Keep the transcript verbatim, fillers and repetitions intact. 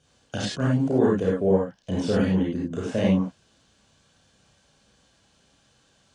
I sprang forward, therefore, and Sir Henry did the same.